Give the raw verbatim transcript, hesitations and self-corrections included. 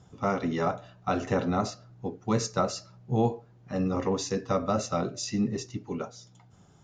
varia, alternas, opuestas o en roseta basal sin estípulas.